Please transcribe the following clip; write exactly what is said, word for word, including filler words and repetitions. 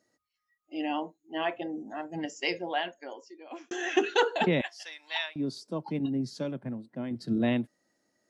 You know, now I can, I'm going to save the landfills, you know. Yeah, so now you're stopping these solar panels going to landfills.